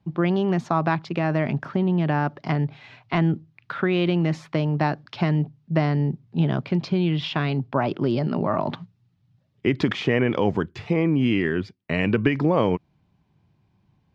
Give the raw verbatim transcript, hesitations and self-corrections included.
bringing this all back together and cleaning it up and and creating this thing that can then, you know, continue to shine brightly in the world. It took Shannon over ten years and a big loan